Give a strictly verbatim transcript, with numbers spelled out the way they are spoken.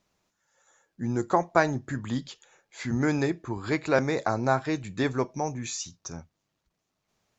Une campagne publique fut menée pour réclamer un arrêt du développement du site.